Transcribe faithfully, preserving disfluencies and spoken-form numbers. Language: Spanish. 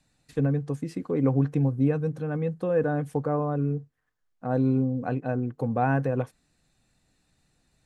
entrenamiento físico y los últimos días de entrenamiento era enfocado al, al, al, al combate, a la